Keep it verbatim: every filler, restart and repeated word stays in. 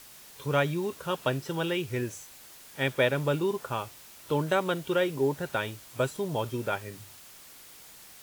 थुराइयूर खां Panchamalai hills ऐं पेरम्बलूर खां तोंडामंतुराई ॻोठ ताईं बसूं मौजूदु आहिनि।